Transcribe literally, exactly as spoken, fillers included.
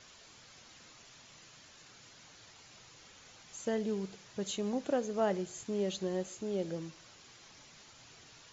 салют почему прозвались снежная снегом